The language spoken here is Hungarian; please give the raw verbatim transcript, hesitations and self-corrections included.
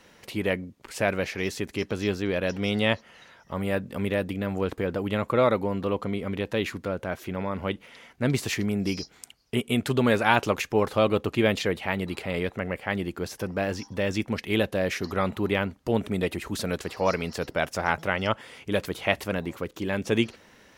hírek szerves részét képezi az ő eredménye, ami, amire eddig nem volt példa. Ugyanakkor arra gondolok, ami, amire te is utaltál finoman, hogy nem biztos, hogy mindig... Én, én tudom, hogy az átlag sport hallgató kíváncsi, hogy hányadik helyen jött meg, meg hányadik összetett be, de ez itt most élete első Grand Tourján pont mindegy, hogy huszonöt vagy harmincöt perc a hátránya, illetve egy hetvenedik vagy kilencedik